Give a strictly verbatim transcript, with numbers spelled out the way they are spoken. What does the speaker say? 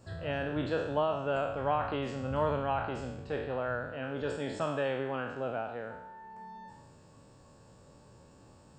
And we just love the, the Rockies, and the Northern Rockies in particular, and we just knew someday we wanted to live out here.